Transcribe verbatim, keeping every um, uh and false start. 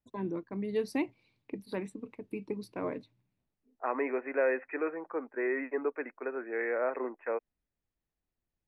Cuando a cambio yo sé que tú saliste porque a ti te gustaba ella. Amigos, y la vez que los encontré viendo películas así arrunchados,